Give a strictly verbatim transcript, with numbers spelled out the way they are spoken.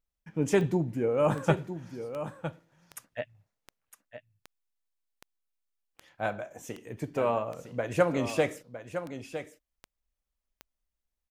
Non c'è dubbio, no? Non c'è dubbio, no? Eh, eh. Eh beh, sì, è tutto... Eh, sì, beh, diciamo tutto... che in Shakespeare... Beh, diciamo che in Shakespeare...